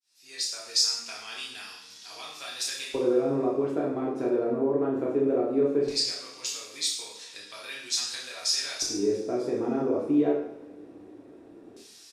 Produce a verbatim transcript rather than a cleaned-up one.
Fiesta de Santa Marina. Avanza en este tiempo de verano la puesta en marcha de la nueva organización de la diócesis que ha propuesto el obispo, el padre Luis Ángel de las Heras. Y esta semana lo hacía